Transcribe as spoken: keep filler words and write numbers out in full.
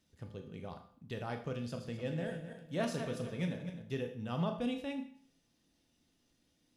completely gone. Did I put in something in there? Yes, I put something in there. Did it numb up anything?